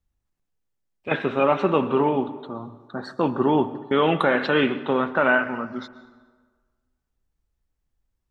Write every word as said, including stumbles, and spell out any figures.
Certo, sarà stato brutto, è stato brutto, che comunque c'avevi tutto nel telefono, giusto?